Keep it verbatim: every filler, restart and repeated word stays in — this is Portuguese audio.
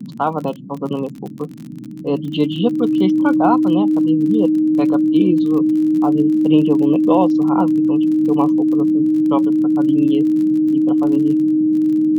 gostava, né, de estar usando minhas roupas é, do dia a dia, porque estragava, né, academia, pega peso, às vezes prende algum negócio, rasga, então tipo, ter umas roupas assim próprias pra academia e pra fazer